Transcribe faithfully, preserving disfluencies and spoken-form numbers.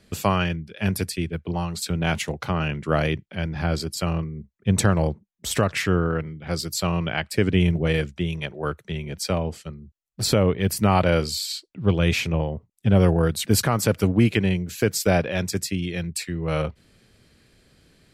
defined entity that belongs to a natural kind, right? And has its own internal structure and has its own activity and way of being at work, being itself. And so it's not as relational. In other words, this concept of weakening fits that entity into a